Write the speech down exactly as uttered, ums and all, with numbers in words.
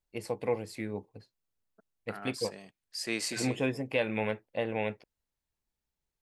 es otro residuo, pues. ¿Me Ah, explico? sí. Sí, sí, Entonces sí. muchos dicen que al momento, el momento